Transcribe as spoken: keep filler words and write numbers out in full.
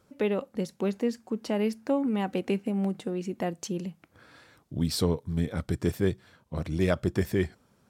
pero después de escuchar esto me apetece mucho visitar Chile. Oui, so me apetece, o le apetece